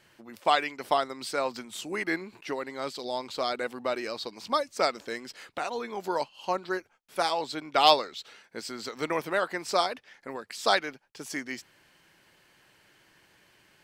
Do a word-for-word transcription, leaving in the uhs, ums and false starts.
will be fighting to find themselves in Sweden, joining us alongside everybody else on the Smite side of things, battling over a hundred thousand dollars. This is the North American side, and we're excited to see these